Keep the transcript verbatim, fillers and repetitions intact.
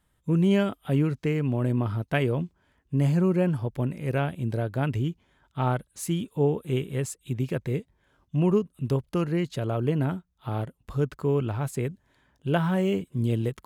ᱩᱱᱤᱭᱟᱜ ᱟᱹᱭᱩᱨᱛᱮ ᱢᱚᱬᱮ ᱢᱟᱦᱟ ᱛᱟᱭᱚᱢ ᱱᱮᱦᱨᱩ ᱨᱮᱱ ᱦᱚᱯᱚᱱ ᱮᱨᱟ ᱤᱱᱫᱤᱨᱟ ᱜᱟᱱᱫᱷᱤ ᱟᱨ ᱥᱤ ᱳ ᱮ ᱮᱥ ᱤᱫᱤ ᱠᱟᱛᱮ ᱢᱩᱲᱩᱫ ᱫᱚᱯᱛᱚᱨ ᱨᱮᱭ ᱪᱟᱞᱟᱣ ᱞᱮᱱᱟ ᱟᱨ ᱯᱷᱟᱹᱫᱽ ᱠᱚ ᱞᱟᱦᱟᱥᱮᱫ ᱞᱟᱦᱟᱭᱮ ᱧᱮᱞ ᱞᱮᱫ